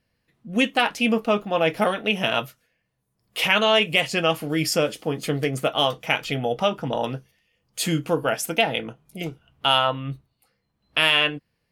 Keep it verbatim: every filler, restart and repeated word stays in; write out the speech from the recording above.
with that team of Pokemon I currently have, can I get enough research points from things that aren't catching more Pokemon to progress the game? Yeah. Um, and